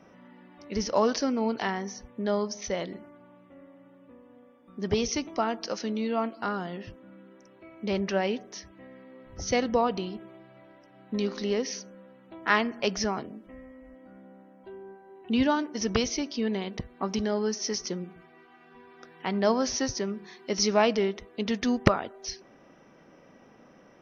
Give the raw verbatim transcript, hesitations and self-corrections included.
It is also known as nerve cell. The basic parts of a neuron are dendrites, cell body, nucleus, and axon. Neuron is a basic unit of the nervous system, and nervous system is divided into two parts.